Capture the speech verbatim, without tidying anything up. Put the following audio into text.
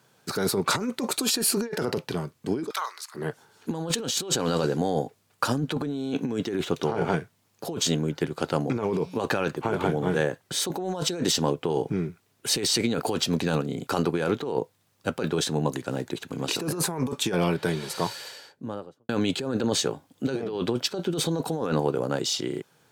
ですかね、その監督として優れた方ってのはどういう方なんですかね。まあもちろん指導者の中でも監督に向いてる人と、はいはい、コーチに向いてる方も分かれてくると思うので、はいはいはい、そこも間違えてしまうと、うん、性質的にはコーチ向きなのに監督やるとやっぱりどうしてもうまくいかないという人もいますよね。北澤さんはどっちやられたいんですか。まあだからそれは見極めてますよ。だけどどっちかというとそんなこまめな方ではないし、